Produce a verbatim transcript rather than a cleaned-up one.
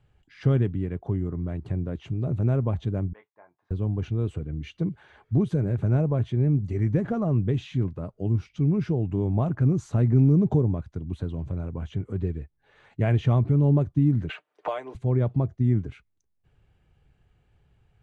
şöyle bir yere koyuyorum ben kendi açımdan. Fenerbahçe'den beklenti, sezon başında da söylemiştim. Bu sene Fenerbahçe'nin geride kalan beş yılda oluşturmuş olduğu markanın saygınlığını korumaktır bu sezon Fenerbahçe'nin ödevi. Yani şampiyon olmak değildir. Final Four yapmak değildir.